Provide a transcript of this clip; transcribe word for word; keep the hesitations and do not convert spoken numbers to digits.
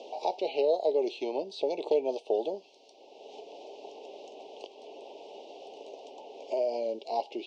After hair, I go to humans, so I'm going to create another folder. And after